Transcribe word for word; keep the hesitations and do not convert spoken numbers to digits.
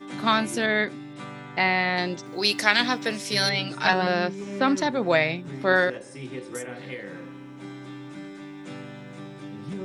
concert, and we kind of have been feeling uh, some type of way for